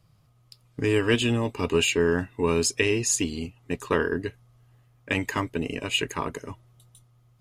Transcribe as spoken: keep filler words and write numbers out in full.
The original publisher was A. C. McClurg and Company of Chicago.